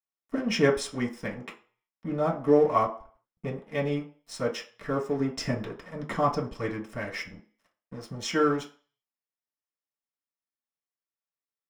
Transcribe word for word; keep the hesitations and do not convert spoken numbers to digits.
Friendships, we think, do not grow up in any such carefully tended and contemplated fashion as Messrs.